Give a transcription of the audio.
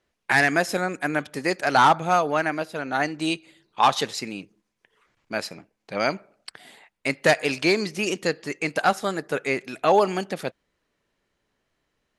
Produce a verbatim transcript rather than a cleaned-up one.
انا مثلا انا ابتديت العبها وانا مثلا عندي عشر سنين مثلا، تمام. انت الجيمز دي انت انت اصلا الت- الاول ما انت